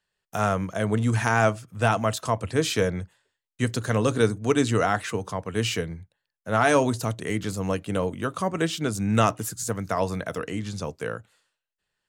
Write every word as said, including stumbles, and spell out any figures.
Um, and when you have that much competition, you have to kind of look at it. What is your actual competition? And I always talk to agents. I'm like, you know, your competition is not the sixty-seven thousand other agents out there.